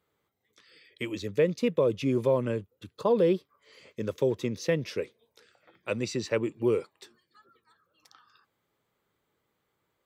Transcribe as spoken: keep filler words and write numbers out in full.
It was invented by Giovanni da Colli in the fourteenth century, and this is how it worked.